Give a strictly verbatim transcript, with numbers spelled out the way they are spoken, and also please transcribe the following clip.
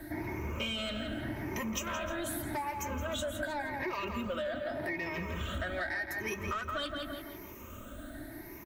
and the driver spots and rushes his car. A lot of people there, I don't know what they're doing, and we're actually, our claim